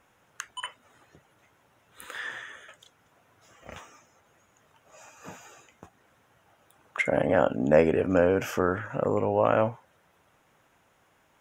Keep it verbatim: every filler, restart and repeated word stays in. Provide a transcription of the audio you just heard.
Trying out negative mode for a little while.